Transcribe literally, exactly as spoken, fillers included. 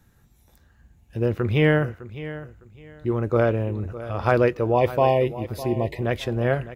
And then from here, from here, from here, you want to go ahead and uh, highlight the Wi-Fi. You can see my connection there.